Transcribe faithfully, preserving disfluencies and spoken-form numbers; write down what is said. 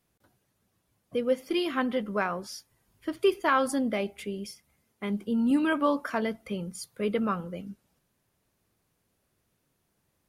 There were three hundred wells, fifty thousand date trees, and innumerable coloured tents spread among them.